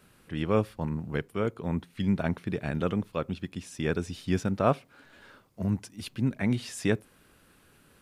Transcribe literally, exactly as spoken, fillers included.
Weber von Webwork und vielen Dank für die Einladung. Freut mich wirklich sehr, dass ich hier sein darf. Und ich bin eigentlich sehr